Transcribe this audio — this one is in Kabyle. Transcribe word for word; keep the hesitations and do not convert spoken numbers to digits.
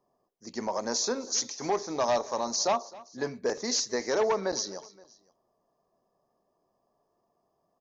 Deg imeɣnasen seg tmurt-nneɣ ɣer Fransa, lembat-is d agraw amaziɣ.